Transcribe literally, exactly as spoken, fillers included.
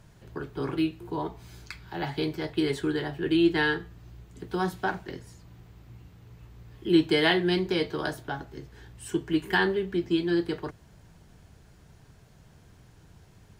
Puerto Rico, a la gente aquí del sur de la Florida, de todas partes, literalmente de todas partes, suplicando y pidiendo de que por